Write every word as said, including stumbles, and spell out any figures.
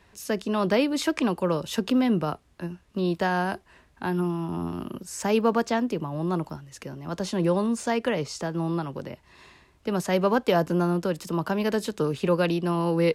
先のだいぶ初期の頃、初期メンバーにいたあのー、サイババちゃんっていう、まあ、女の子なんですけどね、私のよんさいくらい下の女の子で、で、まあ、サイババっていうあだ名の通り、ちょっとまあ髪型ちょっと広がりの上